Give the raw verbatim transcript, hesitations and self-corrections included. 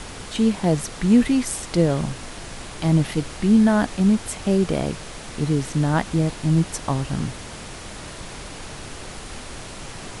She has beauty still, and if it be not in its heyday, it is not yet in its autumn.